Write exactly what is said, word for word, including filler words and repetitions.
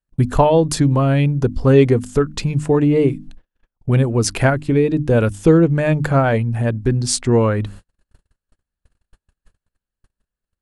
We called to mind the plague of thirteen forty-eight, when it was calculated that a third of mankind had been destroyed.